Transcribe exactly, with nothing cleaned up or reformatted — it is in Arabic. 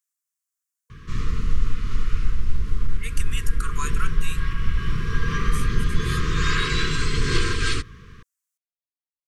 ايه كمية الكربوهيدرات دي؟